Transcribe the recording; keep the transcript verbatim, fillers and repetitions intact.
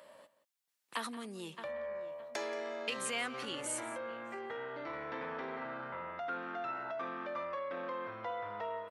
Harmonier. Exam piece.